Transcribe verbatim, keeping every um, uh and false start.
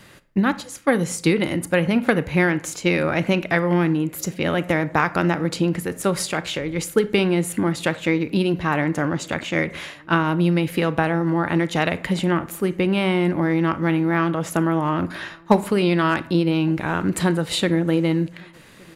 Not just for the students, but I think for the parents too. I think everyone needs to feel like they're back on that routine because it's so structured. Your sleeping is more structured. Your eating patterns are more structured. Um, you may feel better, more energetic because you're not sleeping in or you're not running around all summer long. Hopefully you're not eating um, tons of sugar-laden